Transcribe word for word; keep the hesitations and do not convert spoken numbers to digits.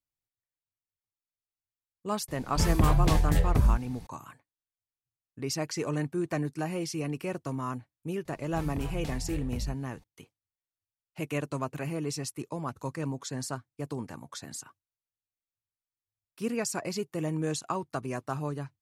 Lasten asemaa valotan parhaani mukaan. Lisäksi olen pyytänyt läheisiäni kertomaan, miltä elämäni heidän silmiinsä näytti. He kertovat rehellisesti omat kokemuksensa ja tuntemuksensa. Kirjassa esittelen myös auttavia tahoja,